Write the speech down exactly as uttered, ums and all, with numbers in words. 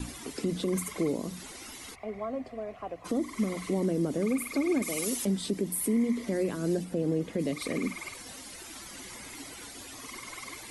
teaching school. I wanted to learn how to cook while my mother was still living, and she could see me carry on the family tradition.